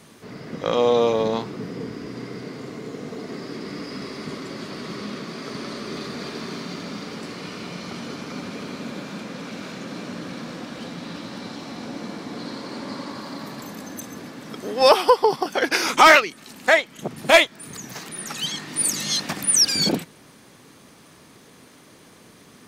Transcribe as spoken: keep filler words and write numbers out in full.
Uh, Whoa! Harley! Hey! Hey!